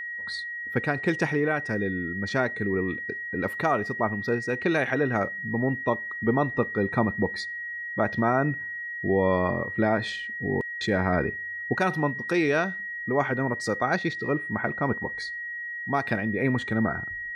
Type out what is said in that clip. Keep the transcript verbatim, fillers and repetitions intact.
فكان كل تحليلاتها للمشاكل والافكار اللي تطلع في المسلسل كلها يحللها بمنطق بمنطق الكوميك بوكس باتمان وفلاش والاشياء هذه، وكانت منطقيه لواحد عمره تسعة عشر يشتغل في محل كوميك بوكس، ما كان عندي اي مشكله معها.